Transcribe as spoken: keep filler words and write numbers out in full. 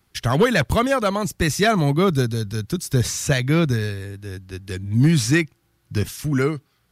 Je t'envoie la première demande spéciale, mon gars, de, de, de toute cette saga de, de, de, de musique de fou là.